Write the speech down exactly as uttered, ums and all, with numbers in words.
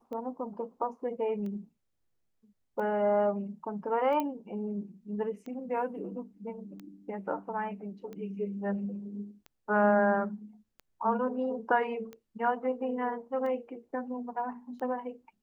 فأنا كنت في فصل تاني، فكنت بلاقي إن إن المدرسين بيقعدوا يقولوا في بنت كانت واقفة معايا كانت شاطرة جدا. فقالوا لي طيب، يقعد يقول لي أنا شبهك جدا وملامحها شبهك.